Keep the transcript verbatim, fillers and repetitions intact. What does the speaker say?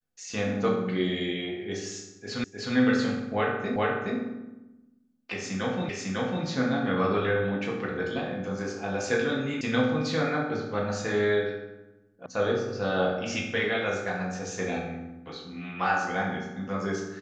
Siento que es es un es una inversión fuerte fuerte, que si no fun que si no funciona, me va a doler mucho perderla. Entonces, al hacerlo en línea, si no funciona, pues van a ser, ¿sabes? O sea, y si pega, las ganancias serán, pues, más grandes. Entonces